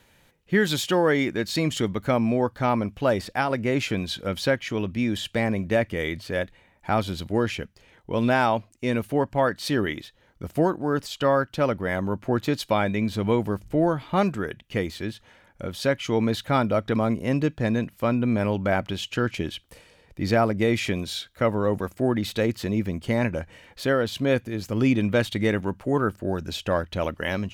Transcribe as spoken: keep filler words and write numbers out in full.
Here's a story that seems to have become more commonplace: allegations of sexual abuse spanning decades at houses of worship. Well, now, in a four-part series, the Fort Worth Star-Telegram reports its findings of over four hundred cases of sexual misconduct among independent fundamental Baptist churches. These allegations cover over forty states and even Canada. Sarah Smith is the lead investigative reporter for the Star-Telegram.